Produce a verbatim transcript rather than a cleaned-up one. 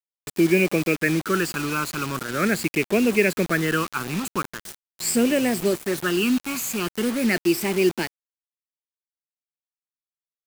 Estudio en el control técnico, le saluda a Salomón Redón, así que cuando quieras, compañero, abrimos puertas. Solo las voces valientes se atreven a pisar el patio.